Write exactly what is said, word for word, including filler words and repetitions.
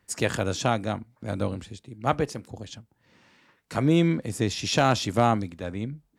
צקי החדשה גם, ליד ההורים של אשתי. מה בעצם קורה שם? קמים איזה שישה, שבעה מגדלים,